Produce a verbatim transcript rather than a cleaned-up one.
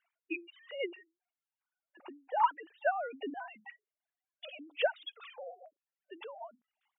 You said that the darkest hour of the night came just before the dawn.